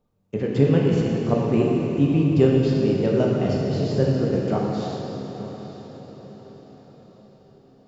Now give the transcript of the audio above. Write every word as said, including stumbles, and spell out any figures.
If the treatment is incomplete, T B germs may develop as resistance to the drugs.